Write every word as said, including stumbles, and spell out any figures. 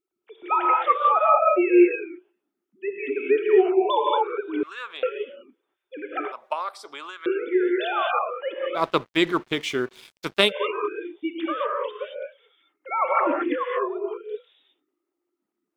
We live in the box that we live in, about the bigger picture. So thank you.